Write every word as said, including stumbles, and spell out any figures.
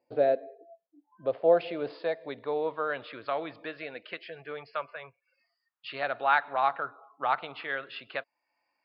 that before she was sick, we'd go over and she was always busy in the kitchen doing something. She had a black rocker, rocking chair that she kept